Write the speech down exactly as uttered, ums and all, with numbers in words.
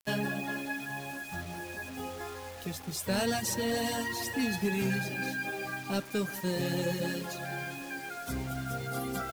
Και στις θάλασσες τις γκρίζες απ' το χθες